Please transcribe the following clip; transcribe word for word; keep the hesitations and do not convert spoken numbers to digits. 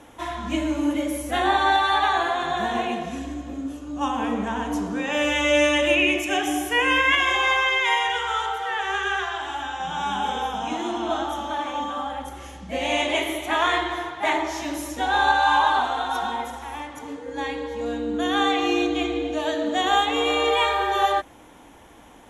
You decide you are not ready to settle down. If you want my heart, then it's time that you start acting like you're mine in the light and